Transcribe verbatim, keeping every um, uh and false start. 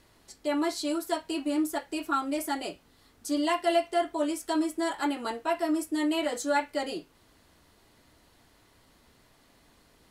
તેમજ શિવશક્તિ ભીમશક્તિ ફાઉન્ડેશને જિલ્લા collector, police commissioner અને મનપા કમિશનરને રજૂઆત કરી